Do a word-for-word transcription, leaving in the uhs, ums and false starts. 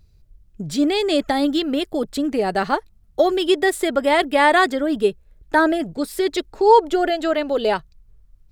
जि'नें नेताएं गी में कोचिंग देआ दा हा, ओह् मिगी दस्से बगैर गैरहाजर होई गे तां में गुस्से च खूब जोरें जोरें बोल्लेआ।